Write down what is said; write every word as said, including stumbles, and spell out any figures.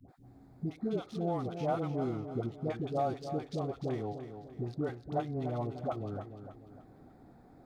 He could have sworn the shadow moved, but he kept his eyes fixed on the cradle, his grip tightening on his cutlery.